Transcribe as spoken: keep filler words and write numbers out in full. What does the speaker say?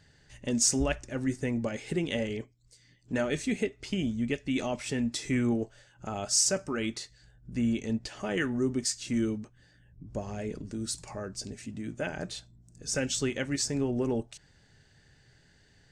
and select everything by hitting A. Now if you hit P, you get the option to uh, separate the entire Rubik's Cube by loose parts, and if you do that, essentially every single little